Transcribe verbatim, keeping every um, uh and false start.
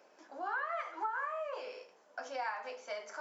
What? Why? Okay, yeah, makes sense.